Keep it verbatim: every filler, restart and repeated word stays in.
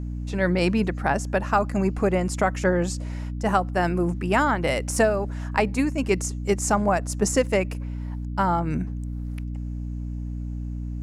or maybe depressed, but how can we put in structures to help them move beyond it? So I do think it's it's somewhat specific. Um,